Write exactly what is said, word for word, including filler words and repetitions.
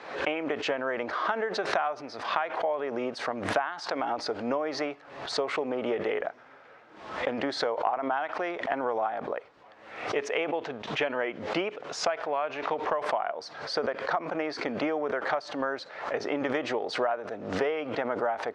aimed at generating hundreds of thousands of high-quality leads from vast amounts of noisy social media data, and do so automatically and reliably. It's able to generate deep psychological profiles so that companies can deal with their customers as individuals rather than vague demographic